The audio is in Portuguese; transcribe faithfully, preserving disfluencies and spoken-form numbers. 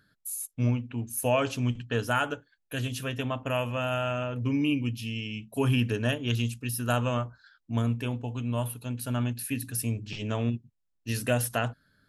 muito forte, muito pesada, que a gente vai ter uma prova domingo de corrida, né? E a gente precisava manter um pouco do nosso condicionamento físico, assim, de não desgastar